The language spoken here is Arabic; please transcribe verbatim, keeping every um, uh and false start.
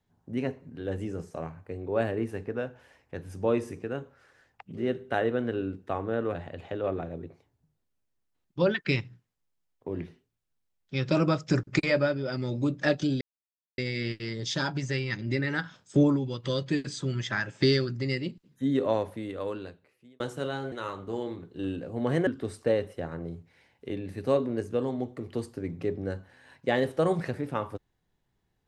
دي كانت لذيذة الصراحة، كان جواها هريسة كده، كانت سبايسي كده. دي تقريبا الطعمية الوح- الحلوة اللي عجبتني. بقول لك ايه، قولي. يا ترى بقى في تركيا بقى بيبقى موجود اكل إيه، شعبي زي عندنا هنا، فول وبطاطس ومش عارف ايه والدنيا دي؟ في اه في اقول لك، في مثلا عندهم ال... هما هنا التوستات يعني. الفطار بالنسبة لهم ممكن توست بالجبنة، يعني فطارهم خفيف عن